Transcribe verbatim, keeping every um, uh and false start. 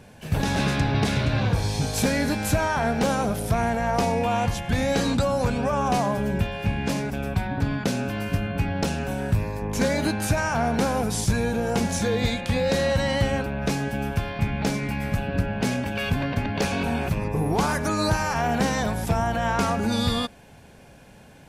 Take the time to find out what's been going wrong. Take the time to sit and take it in. Walk the line and find out who